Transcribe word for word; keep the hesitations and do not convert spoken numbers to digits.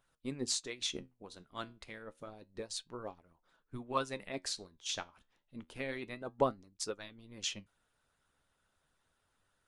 In the station was an unterrified desperado who was an excellent shot and carried an abundance of ammunition.